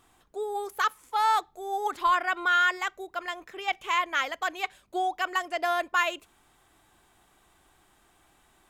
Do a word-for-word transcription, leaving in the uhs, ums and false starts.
กูซัฟเฟอร์กูทรมานและกูกำลังเครียดแค่ไหนและตอนนี้กูกำลังจะเดินไป